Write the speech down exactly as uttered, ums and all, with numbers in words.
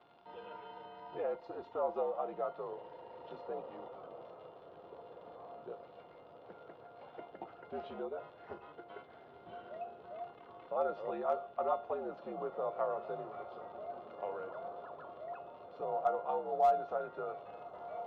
Yeah, it, it spells out arigato, which is thank you. Yeah. Didn't you know that? Honestly, I, I'm not playing this game with uh, power-ups anyway, so. Oh, right. So I don't, I don't know why I decided to